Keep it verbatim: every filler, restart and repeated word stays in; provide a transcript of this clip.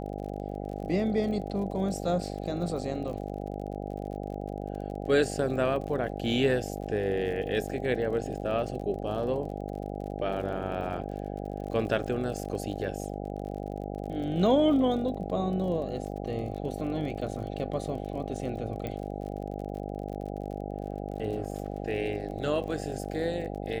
Bien, bien, ¿y tú cómo estás? ¿Qué andas haciendo? Pues andaba por aquí, este, es que quería ver si estabas ocupado para contarte unas cosillas. No, no ando ocupado, ando, este, justo ando en mi casa. ¿Qué pasó? ¿Cómo te sientes o qué? Este, no, pues es que